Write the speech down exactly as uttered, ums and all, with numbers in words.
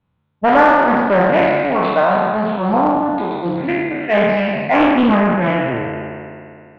We laten ons er recht voor staan ons vermogen tot conflictbegrenzing en humanitaire hulp.